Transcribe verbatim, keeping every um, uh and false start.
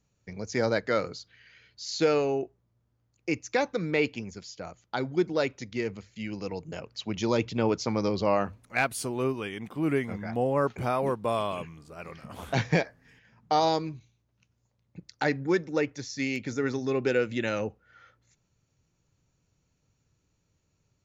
Let's see how that goes. So it's got the makings of stuff. I would like to give a few little notes. Would you like to know what some of those are? Absolutely, including okay. more power bombs. I don't know. um, I would like to see, because there was a little bit of, you know,